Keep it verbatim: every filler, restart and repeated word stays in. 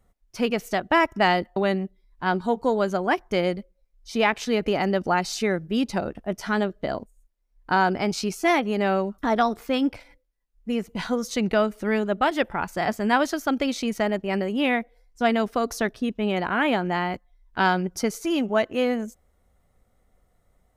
take a step back, that when um, Hochul was elected, she actually at the end of last year vetoed a ton of bills. Um, and she said, you know, I don't think these bills should go through the budget process. And that was just something she said at the end of the year. So I know folks are keeping an eye on that um, to see what is